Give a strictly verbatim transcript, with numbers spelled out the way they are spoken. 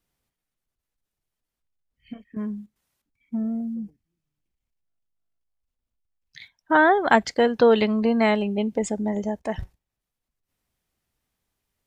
हुँ, हुँ। हुँ। हाँ, आजकल तो लिंक्डइन है, लिंक्डइन पे सब मिल जाता है।